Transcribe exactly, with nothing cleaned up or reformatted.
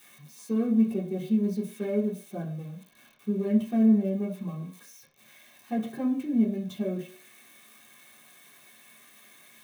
so wicked that he was afraid of Thunder, who went by the name of Monks, had come to him and told